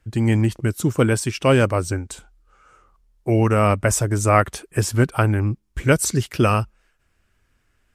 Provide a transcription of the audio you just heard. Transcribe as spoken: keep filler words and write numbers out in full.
Dinge nicht mehr zuverlässig steuerbar sind. Oder besser gesagt, es wird einem plötzlich klar,